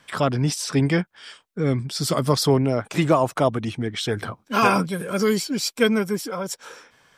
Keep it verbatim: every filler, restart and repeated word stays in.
gerade nichts trinke. Ähm, es ist einfach so eine Kriegeraufgabe, die ich mir gestellt habe. Ah, okay. Also ich, ich kenne dich als